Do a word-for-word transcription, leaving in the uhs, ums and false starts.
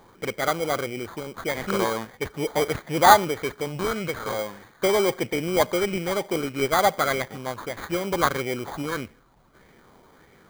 preparando la revolución, si así, escudándose, escondiéndose, todo lo que tenía, todo el dinero que le llegaba para la financiación de la revolución.